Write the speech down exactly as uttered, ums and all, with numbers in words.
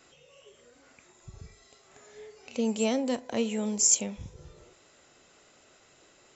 легенда о юнси